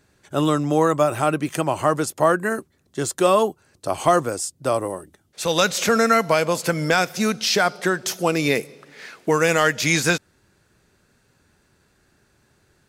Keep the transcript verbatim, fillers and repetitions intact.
And learn more about how to become a Harvest partner? Just go to harvest dot org. So let's turn in our Bibles to Matthew chapter twenty-eight. We're in our Jesus